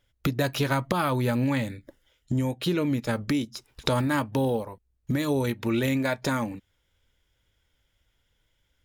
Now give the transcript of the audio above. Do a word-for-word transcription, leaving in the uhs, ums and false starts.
pi dakika apar wiye angwen nyo kilomita abic to n'aboro me o i Bulenga Town.